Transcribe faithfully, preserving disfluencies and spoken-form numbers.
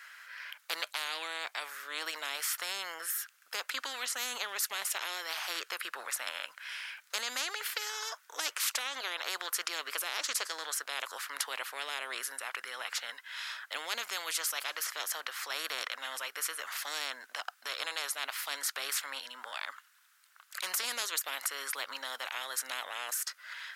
an hour of really nice things that people were saying in response to all of the hate that people were saying. And it made me feel like stronger and able to deal, because I actually took a little sabbatical from Twitter for a lot of reasons after the election. And one of them was just like, I just felt so deflated. And I was like, this isn't fun. The, the internet is not a fun space for me anymore. And seeing those responses let me know that all is not lost,